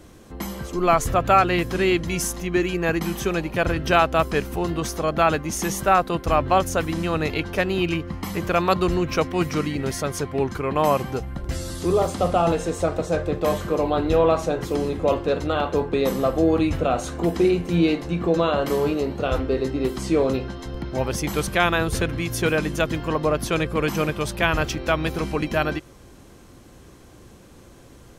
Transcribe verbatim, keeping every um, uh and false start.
Sulla statale tre bis Tiberina, riduzione di carreggiata per fondo stradale dissestato tra Valsavignone e Canili e tra Madonnuccio a Poggiolino e San Sepolcro Nord. Sulla statale sessantasette Tosco-Romagnola, senso unico alternato per lavori tra Scopeti e Dicomano in entrambe le direzioni. Muovesi in Toscana è un servizio realizzato in collaborazione con Regione Toscana, Città Metropolitana di